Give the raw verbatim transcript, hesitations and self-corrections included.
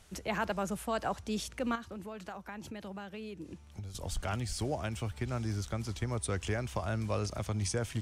Er hat aber sofort auch dicht gemacht und wollte da auch gar nicht mehr drüber reden. Und es ist auch gar nicht so einfach, Kindern dieses ganze Thema zu erklären, vor allem, weil es einfach nicht sehr viel